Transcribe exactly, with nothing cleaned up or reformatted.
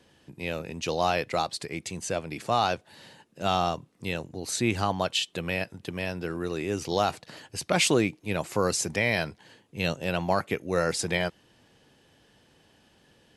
you know, in July it drops to eighteen seventy-five. Uh, you know, we'll see how much demand demand there really is left, especially, you know, for a sedan, you know, in a market where sedan